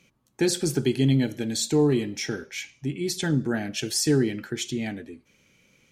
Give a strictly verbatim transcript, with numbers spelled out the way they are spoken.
This was the beginning of the Nestorian Church, the eastern branch of Syrian Christianity.